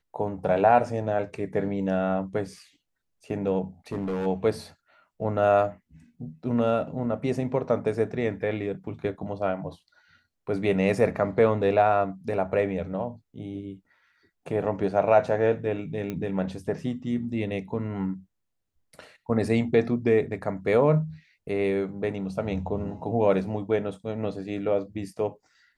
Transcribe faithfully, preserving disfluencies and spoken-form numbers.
contra el Arsenal, que termina pues siendo, siendo pues una, una, una pieza importante ese tridente del Liverpool que como sabemos pues viene de ser campeón de la, de la Premier, ¿no? Y que rompió esa racha del, del, del- del Manchester City, viene con, con ese ímpetu de, de campeón. Eh, venimos también con, con jugadores muy buenos, pues, no sé si lo has visto,